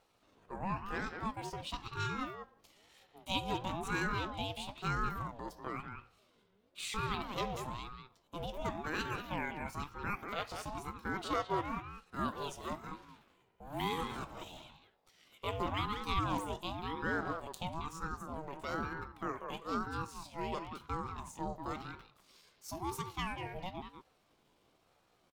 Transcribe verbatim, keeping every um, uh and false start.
Rocket conversation have. Daniel Benzan and Dave Chappelle for the most part. Sherman Hemsworth, and even the minor characters like Mark Hutchison's the third chapter of his own. Really lame. And Lorena Gale is the angry girl that can't listen to the phone perfectly, just straight up killing us so funny. So who's the character in it?